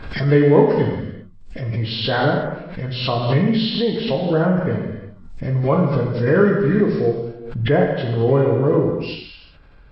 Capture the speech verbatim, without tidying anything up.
And they woke him, and he sat up and saw many snakes all round him, and one of them very beautiful, decked in royal robes.